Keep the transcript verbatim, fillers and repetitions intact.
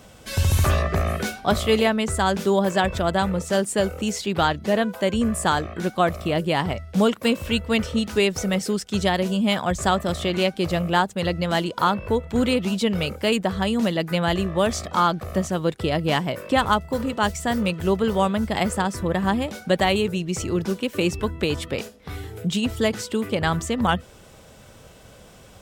Australia में साल दो हज़ार चौदह मुसलसल तीसरी बार गर्म तरीन साल रिकॉर्ड किया गया है। मुल्क में फ्रीक्वेंट हीट वेव्स महसूस की जा रही हैं और साउथ ऑस्ट्रेलिया के जंगलात में लगने वाली आग को पूरे रीजन में कई दहाइयों में लगने वाली वर्स्ट आग तस्वर किया गया है। क्या आपको भी पाकिस्तान में ग्लोबल वार्मिंग का एहसास हो रहा है? बताइए बीबीसी उर्दू के फेसबुक पेज पे जी फ्लेक्स टू के नाम से मार्क